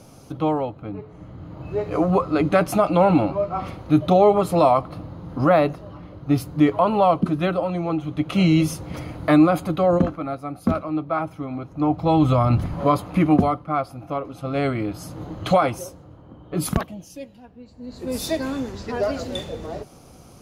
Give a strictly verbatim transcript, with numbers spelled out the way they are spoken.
The door open. Like, that's not normal. The door was locked, red. They, they unlocked because they're the only ones with the keys, and left the door open as I'm sat on the bathroom with no clothes on whilst people walked past and thought it was hilarious. Twice. It's fucking sick. It's sick.